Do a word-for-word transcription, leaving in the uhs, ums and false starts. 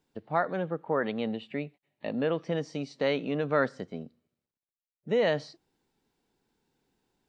Department of Recording Industry at Middle Tennessee State University. This